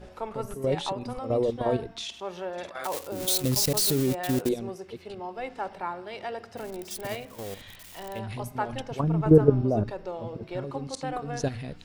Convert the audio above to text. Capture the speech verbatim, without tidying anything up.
Kompozycje autonomiczne tworzy kompozycje z muzyki filmowej, teatralnej, elektronicznej. Ostatnio też wprowadzamy muzykę do gier komputerowych.